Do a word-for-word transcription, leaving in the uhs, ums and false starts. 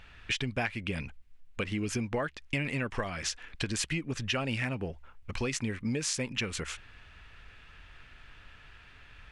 pushed him back again, but he was embarked in an enterprise to dispute with Johnny Hannibal, a place near Miss Saint Joseph.